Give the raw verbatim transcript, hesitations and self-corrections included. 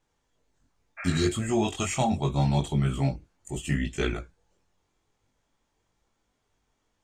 Il y a toujours votre chambre dans notre maison, poursuivit-elle.